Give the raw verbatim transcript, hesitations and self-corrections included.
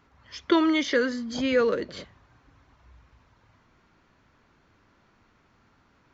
Что мне сейчас сделать?